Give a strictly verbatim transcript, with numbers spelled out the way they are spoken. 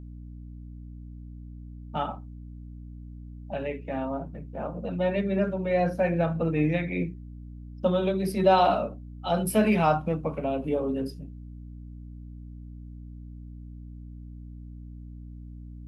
हाँ। अरे क्या बात है, क्या बात है, मैंने भी ना तुम्हें ऐसा एग्जांपल दे दिया कि समझ लो कि सीधा आंसर ही हाथ में पकड़ा दिया वजह से।